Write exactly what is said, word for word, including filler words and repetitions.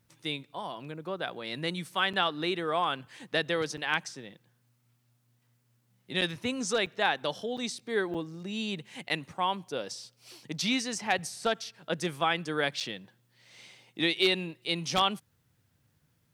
think, oh, I'm going to go that way. And then you find out later on that there was an accident. You know, the things like that, the Holy Spirit will lead and prompt us. Jesus had such a divine direction. You know, in, in John